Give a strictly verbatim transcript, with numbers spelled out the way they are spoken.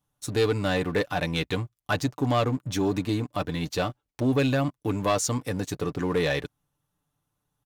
സുദേവൻ നായരുടെ അരങ്ങേറ്റം അജിത് കുമാറും ജ്യോതികയും അഭിനയിച്ച പൂവെല്ലാം ഉൻവാസം എന്ന ചിത്രത്തിലൂടെയായിരുന്നു.